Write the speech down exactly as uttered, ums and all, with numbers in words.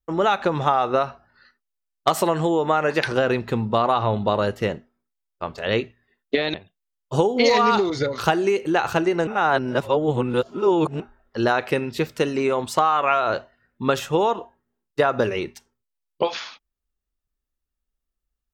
الملاكم هذا اصلا هو ما نجح غير يمكن مباراه او مباراتين، فهمت علي؟ يعني هو يعني خلي لا خلينا نفهمه انه، لكن شفت اللي يوم صار مشهور جاب العيد. اوف